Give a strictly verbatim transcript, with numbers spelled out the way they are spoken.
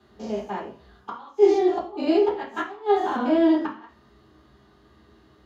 చేసేస్తాయి. ఆక్సిజన్‌లో వివిధ రసాయనాలు సమ్మేళనం